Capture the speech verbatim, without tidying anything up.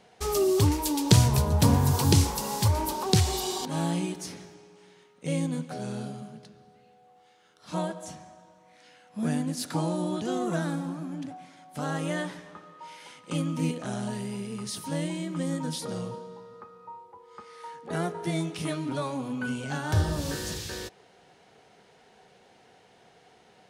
Night in a cloud, hot when it's cold around, fire in the eyes, flame in the snow. Nothing can blow me out.